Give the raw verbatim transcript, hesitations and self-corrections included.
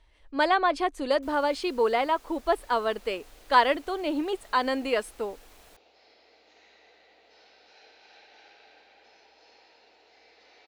मला माझ्या चुलत भावाशी बोलायला खूपच आवडते, कारण तो नेहमीच आनंदी असतो.